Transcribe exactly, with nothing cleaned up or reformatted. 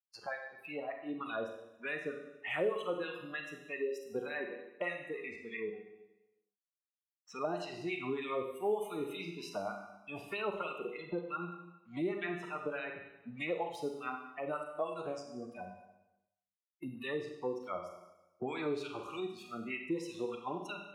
Dus dan ga je via je e-maillijst weten een heel groot deel van de mensen in P D S te bereiden en te inspireren. Zo laat je zien hoe je er ook vol voor je visie te staan, je een veel grotere impact maakt, meer mensen gaat bereiken, meer opzet maakt en dat ook nog eens meer tijd. In deze podcast hoor je hoe ze gegroeid is van een diëtiste zonder klanten